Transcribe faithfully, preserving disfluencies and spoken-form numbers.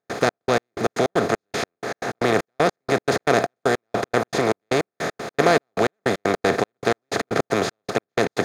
that way in the forward position. I mean, if Dallas can get this kind of effort every single game, they might not win every game they play, but they're at least going to put themselves in a chance to